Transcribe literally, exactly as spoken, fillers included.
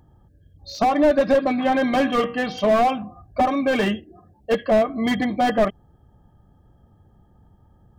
ਸਾਰੀਆਂ ਜਥੇਬੰਦੀਆਂ ने मिल जुल के सवाल करने के लिए एक मीटिंग तय कर